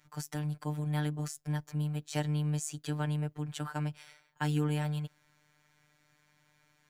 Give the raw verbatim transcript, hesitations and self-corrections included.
Kostelníkovu nelibost nad mými černými síťovanými punčochami a Julianiny